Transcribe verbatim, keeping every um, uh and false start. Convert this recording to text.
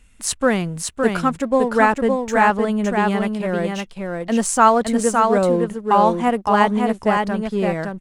Spring, spring, the comfortable, the comfortable rapid, rapid traveling in a Vienna carriage, carriage, and the solitude, and the solitude of, the road, of the road all had a gladdening effect on Pierre.